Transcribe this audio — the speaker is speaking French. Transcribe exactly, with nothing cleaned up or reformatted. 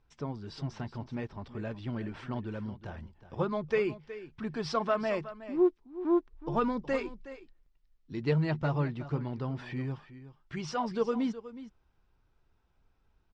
Distance de cent cinquante mètres entre l'avion et le flanc de la montagne. Remontez! Plus que cent vingt mètres! Whoop, whoop, remontez! Les dernières paroles du commandant furent « Puissance de remise !»